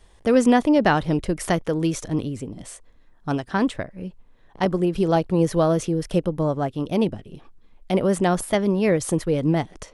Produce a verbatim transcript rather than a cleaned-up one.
There was nothing about him to excite the least uneasiness. On the contrary, I believe he liked me as well as he was capable of liking anybody, and it was now seven years since we had met.